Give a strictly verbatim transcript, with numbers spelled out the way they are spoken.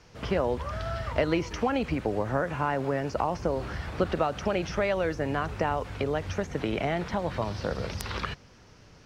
killed. At least twenty people were hurt. High winds also flipped about twenty trailers and knocked out electricity and telephone service.